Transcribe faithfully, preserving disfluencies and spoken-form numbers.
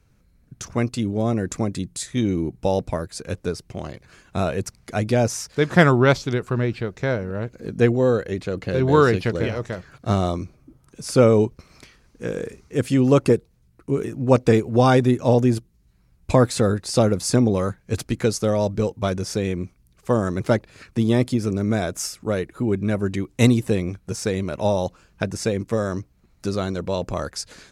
twenty-one or twenty-two ballparks at this point. Uh, it's, I guess... They've kind of wrested it from H O K, right? They were H O K, They basically. were H O K, okay. Um, so uh, if you look at what they, why the all these parks are sort of similar, it's because they're all built by the same firm. In fact, the Yankees and the Mets, right, who would never do anything the same at all, had the same firm design their ballparks.